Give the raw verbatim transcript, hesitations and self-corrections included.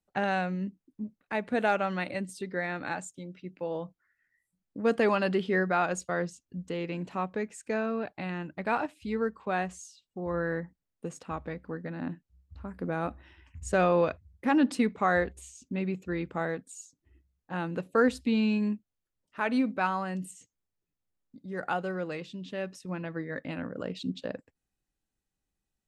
um, I put out on my Instagram asking people what they wanted to hear about as far as dating topics go. And I got a few requests for this topic we're going to talk about. So kind of two parts, maybe three parts. Um, the first being, how do you balance your other relationships whenever you're in a relationship?